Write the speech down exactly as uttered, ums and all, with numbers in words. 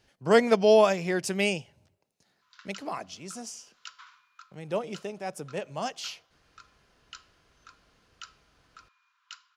Bring the boy here to me. I mean, come on, Jesus. I mean, don't you think that's a bit much?